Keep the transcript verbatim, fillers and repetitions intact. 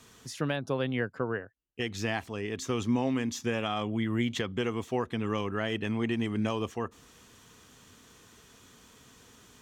instrumental in your career. Exactly. It's those moments that uh, we reach a bit of a fork in the road, right? And we didn't even know the fork